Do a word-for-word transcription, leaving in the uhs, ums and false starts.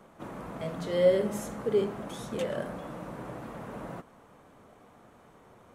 and just put it here.